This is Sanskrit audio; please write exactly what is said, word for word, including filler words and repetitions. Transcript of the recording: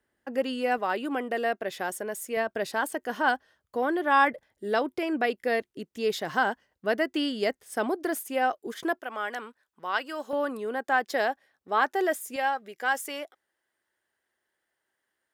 उपनगरीय वायुमण्डल प्रशासनस्य प्रशासकः कोनराड् लौटेन्बैकर् इत्येषः वदति यत् समुद्रस्य उष्णप्रमाणं, वायोः न्यूनता च वातलस्य विकासे